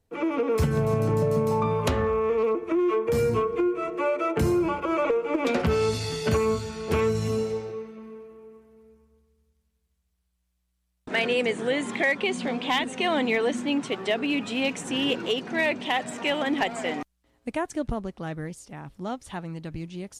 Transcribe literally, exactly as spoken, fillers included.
My name is Liz Kirkus from Catskill, and you're listening to W G X C, Acra, Catskill, and Hudson. The Catskill Public Library staff loves having the W G X